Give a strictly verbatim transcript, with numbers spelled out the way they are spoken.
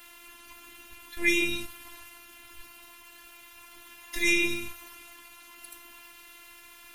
three, three,